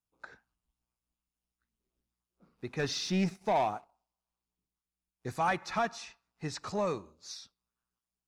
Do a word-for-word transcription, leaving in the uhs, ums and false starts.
because she thought, if I touch his clothes,